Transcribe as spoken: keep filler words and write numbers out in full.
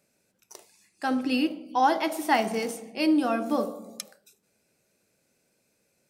Complete all exercises in your book.